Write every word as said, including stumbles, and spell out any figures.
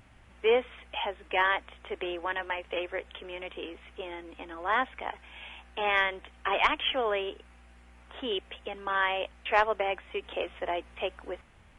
this has got to be one of my favorite communities in, in Alaska. And I actually keep in my travel bag suitcase that I take with